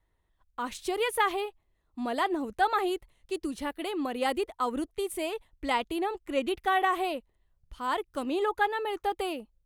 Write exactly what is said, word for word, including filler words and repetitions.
आश्चर्यच आहे! मला नव्हतं माहीत की तुझ्याकडे मर्यादित आवृत्तीचे प्लॅटिनम क्रेडिट कार्ड आहे. फार कमी लोकांना मिळतं ते.